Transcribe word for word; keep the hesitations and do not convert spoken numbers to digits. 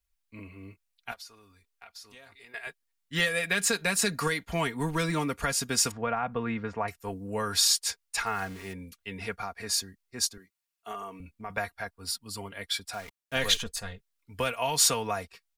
Mm-hmm. Absolutely. Absolutely. Yeah. And I, yeah, that's a, that's a great point. We're really on the precipice of what I believe is like the worst time in, in hip hop history, history. Um, my backpack was, was on extra tight, extra but, tight, but also like